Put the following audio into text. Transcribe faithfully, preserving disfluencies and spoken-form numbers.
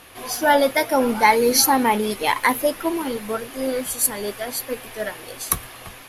Su aleta caudal es amarilla, así como el borde de sus aletas pectorales.